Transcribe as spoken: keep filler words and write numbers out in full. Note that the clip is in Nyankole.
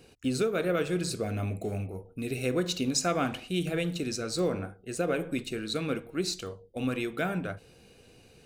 Izooba ry'abajulizi ba Namugongo niriheebwa ekitiinisa abantu haihi ab'enyikiriza zoona ez'abarikwikiririza omuri Kristo omuri Uganda.